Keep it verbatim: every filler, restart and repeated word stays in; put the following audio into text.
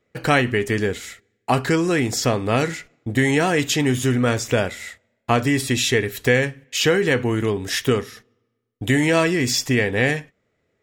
kaybedilir. Akıllı insanlar dünya için üzülmezler. Hadis-i şerifte şöyle buyurulmuştur: dünyayı isteyene